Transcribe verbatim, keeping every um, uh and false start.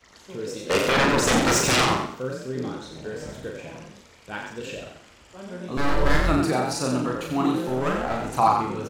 to receive it. thirty percent discount. First three months of your subscription. Back to the show. Hello, welcome to episode number twenty-four of the Talking with